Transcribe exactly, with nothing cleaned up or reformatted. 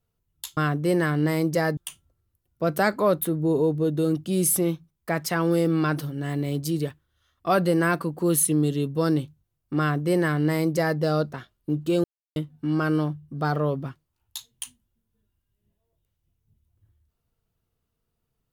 ma dị na Niger Delta. Port Harcourt bụ obodo nke ise kacha nwee mmadụ na Naịjirịa. Ọ dị n'akụkụ osimiri Bonny ma dị na Niger Delta nke nwere mmanụ bara ụba.